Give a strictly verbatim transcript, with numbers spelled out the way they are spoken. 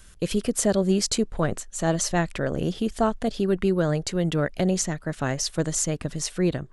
If he could settle these two points satisfactorily, he thought that he would be willing to endure any sacrifice for the sake of his freedom.